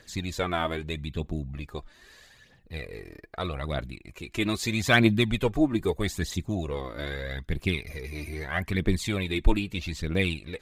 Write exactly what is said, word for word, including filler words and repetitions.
si risanava il debito pubblico. Eh, allora guardi, che, che non si risani il debito pubblico, questo è sicuro, eh, perché eh, anche le pensioni dei politici, se lei le,